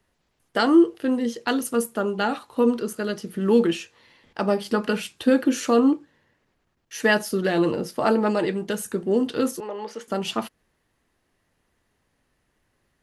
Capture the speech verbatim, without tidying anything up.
Dann finde ich, alles, was danach kommt, ist relativ logisch. Aber ich glaube, dass Türkisch schon schwer zu lernen ist. Vor allem, wenn man eben das gewohnt ist und man muss es dann schaffen.